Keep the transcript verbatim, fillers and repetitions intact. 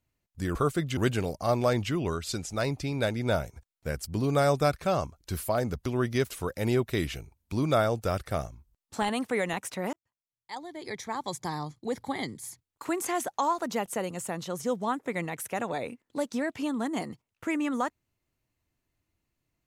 The perfect original online jeweler since nineteen ninety-nine. That's Blue Nile dot com to find the jewelry gift for any occasion. Blue Nile dot com. Planning for your next trip? Elevate your travel style with Quince. Quince has all the jet-setting essentials you'll want for your next getaway, like European linen, premium luxe.